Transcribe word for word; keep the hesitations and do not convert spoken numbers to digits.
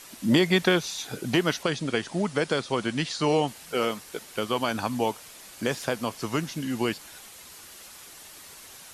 Mir geht es dementsprechend recht gut. Wetter ist heute nicht so. Äh, der Sommer in Hamburg lässt halt noch zu wünschen übrig.